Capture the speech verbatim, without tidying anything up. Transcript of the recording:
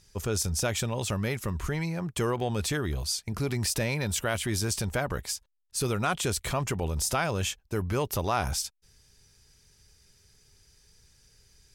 Sofas and sectionals are made from premium, durable materials, including stain and scratch-resistant fabrics. So they're not just comfortable and stylish, they're built to last.